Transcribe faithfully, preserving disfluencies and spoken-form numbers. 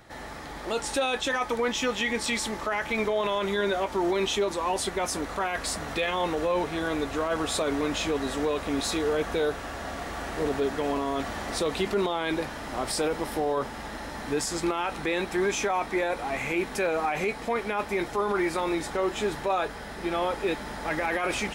Let's uh, check out the windshields. You can see some cracking going on here in the upper windshields. I also got some cracks down low here in the driver's side windshield as well. Can you see it right there? A little bit going on. So keep in mind, I've said it before, this has not been through the shop yet. I hate to, I hate pointing out the infirmities on these coaches, but you know, it. I, I got to shoot